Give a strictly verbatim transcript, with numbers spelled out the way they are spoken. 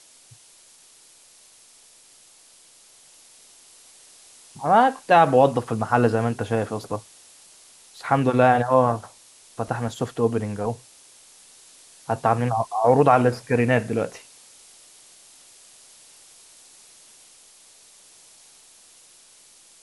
انا كنت قاعد بوظف في المحل زي ما انت شايف يا اسطى. بس الحمد لله يعني هو فتحنا السوفت اوبننج اهو. حتى عاملين ع- عروض على السكرينات دلوقتي.